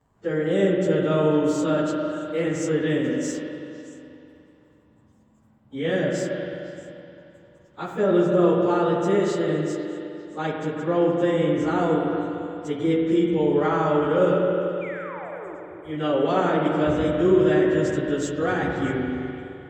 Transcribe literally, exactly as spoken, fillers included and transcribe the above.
Turn into those such incidents. Yes, I feel as though politicians like to throw things out to get people riled up. You know why? Because they do that just to distract you.